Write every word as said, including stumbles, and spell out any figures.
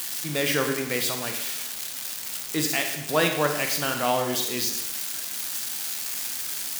you measure everything based on like, is blank worth X amount of dollars? Is